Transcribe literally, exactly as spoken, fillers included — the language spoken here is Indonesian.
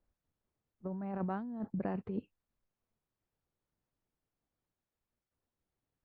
Lumer banget berarti.